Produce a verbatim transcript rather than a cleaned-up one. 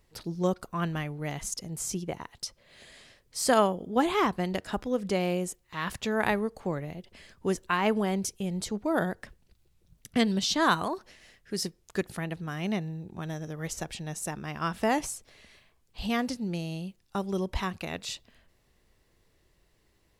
to look on my wrist and see that. So what happened a couple of days after I recorded was I went into work, and Michelle, who's a good friend of mine and one of the receptionists at my office, handed me a little package.